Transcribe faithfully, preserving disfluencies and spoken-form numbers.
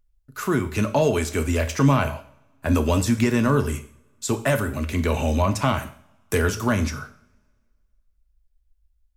Crew can always go the extra mile, and the ones who get in early so everyone can go home on time. There's Grainger,